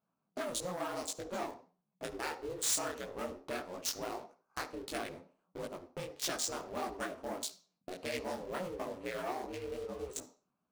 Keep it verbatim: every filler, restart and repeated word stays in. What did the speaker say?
There was nowhere else to go, and that new sergeant rode devilish well, I can tell you, with a big chestnut well-bred horse that gave old Rainbow here all he knew to lose him.